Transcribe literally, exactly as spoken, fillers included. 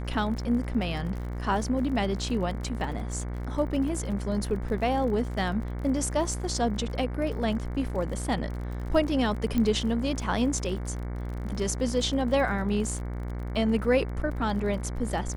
Count in the command, Cosimo de' Medici went to Venice, hoping his influence would prevail with them, and discussed the subject at great length before the Senate, pointing out the condition of the Italian states, the disposition of their armies, and the great preponderance possessed